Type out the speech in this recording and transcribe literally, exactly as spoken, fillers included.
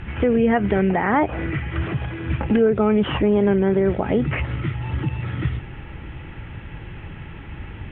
After we have done that, we are going to string in another white.